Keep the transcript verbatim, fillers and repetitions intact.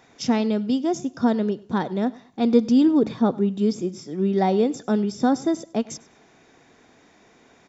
China's biggest economic partner, and the deal would help reduce its reliance on resources exports